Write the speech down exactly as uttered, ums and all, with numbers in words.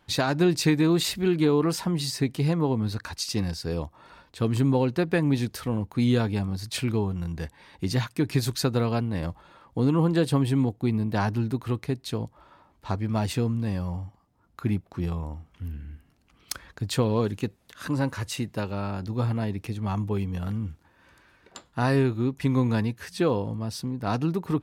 아들 제대 후 십일 개월을 삼시세끼 해먹으면서 같이 지냈어요. 점심 먹을 때 백뮤직 틀어놓고 이야기하면서 즐거웠는데 이제 학교 기숙사 들어갔네요. 오늘은 혼자 점심 먹고 있는데 아들도 그렇겠죠. 밥이 맛이 없네요. 그립고요. 음. 그렇죠. 이렇게 항상 같이 있다가 누가 하나 이렇게 좀 안 보이면 아유 그 빈 공간이 크죠. 맞습니다. 아들도 그렇,